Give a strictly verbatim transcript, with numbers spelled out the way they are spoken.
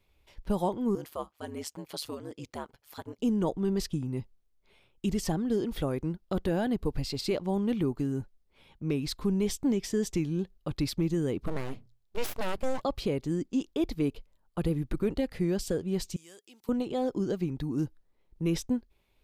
Perronen udenfor var næsten forsvundet i damp fra den enorme maskine. I det samme lød en fløjten, og dørene på passagervognene lukkede. Mace kunne næsten ikke sidde stille, og det smittede af på mig. Vi snakkede og pjattede i et væk, og da vi begyndte at køre, sad vi og stirrede imponeret ud af vinduet. Næsten